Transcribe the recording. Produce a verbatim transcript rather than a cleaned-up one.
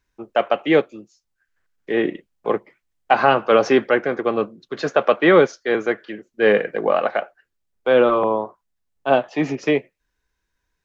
Tapatíotls. Eh, porque, ajá, pero así prácticamente cuando escuchas tapatío es que es de aquí, de, de Guadalajara. Pero, ah, sí, sí, sí.